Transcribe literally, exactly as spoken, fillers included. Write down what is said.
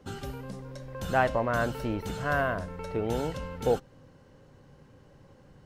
ได้ประมาณสี่สิบห้าถึงหก